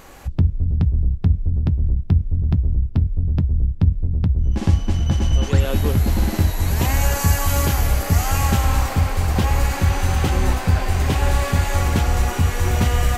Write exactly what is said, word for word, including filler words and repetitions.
Okay, yeah, good.